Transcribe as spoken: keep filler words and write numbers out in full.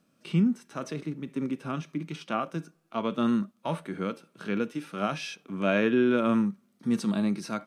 Kind tatsächlich mit dem Gitarrenspiel gestartet, aber dann aufgehört, relativ rasch, weil ähm, mir zum einen gesagt